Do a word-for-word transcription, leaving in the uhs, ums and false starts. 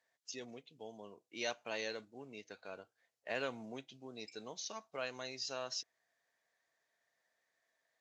Sim, é muito bom, mano. E a praia era bonita, cara. Era muito bonita. Não só a praia, mas a